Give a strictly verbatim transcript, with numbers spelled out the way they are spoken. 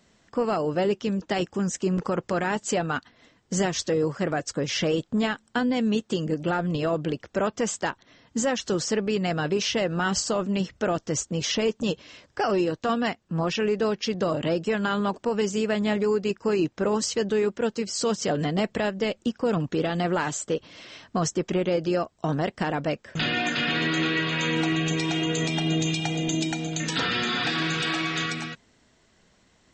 u velikim tajkunskim korporacijama, zašto je u Hrvatskoj šetnja, a ne miting glavni oblik protesta, zašto u Srbiji nema više masovnih protestnih šetnji, kao i o tome može li doći do regionalnog povezivanja ljudi koji prosvjeduju protiv socijalne nepravde i korumpirane vlasti. Most je priredio Omer Karabek.